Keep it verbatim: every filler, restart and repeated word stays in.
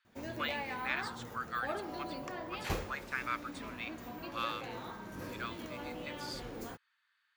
playing in Madison Square Garden is a once, once in a lifetime opportunity. Um, you know, it, it, it's